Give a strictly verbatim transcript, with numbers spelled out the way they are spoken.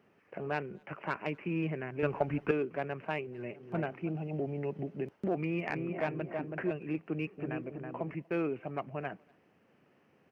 ทางด้านทักษะ ไอ ที หั่นน่ะเรื่องคอมพิวเตอร์การนำใช้นี่แหละขณะทีมเฮายังบ่มีโน้ตบุ๊กเด้บ่มีอันการบันทึกเครื่องอิเล็กทรอนิกส์หั่นน่ะแบบคอมพิวเตอร์สำหรับหัวหน้า